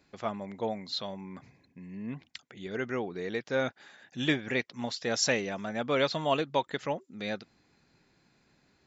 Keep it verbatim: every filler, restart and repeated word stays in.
framomgång som mm, i Örebro. Det är lite lurigt måste jag säga, men jag börjar som vanligt bakifrån med